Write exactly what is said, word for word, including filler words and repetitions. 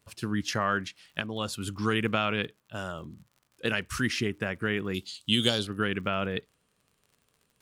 to recharge. M L S was great about it, um, and I appreciate that greatly. You guys were great about it.